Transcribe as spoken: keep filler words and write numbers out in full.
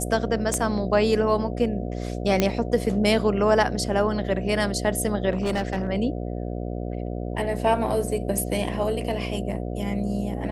استخدم مثلا موبايل هو ممكن يعني يحط في دماغه اللي هو لا مش هلون غير هنا، مش هرسم غير هنا، فاهماني؟ انا فاهمه قصدك، بس هقول لك على حاجه. يعني